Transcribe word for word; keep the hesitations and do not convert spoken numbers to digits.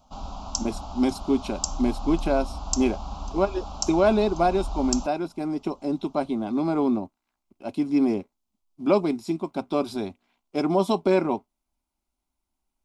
Me, me escucha, me escuchas. Mira, te voy, a leer, te voy a leer varios comentarios que han hecho en tu página. Número uno, aquí tiene Blog veinticinco catorce. Hermoso perro.